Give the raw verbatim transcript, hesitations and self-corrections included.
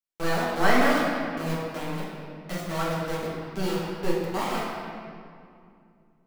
Well, why not? As long as it's good product.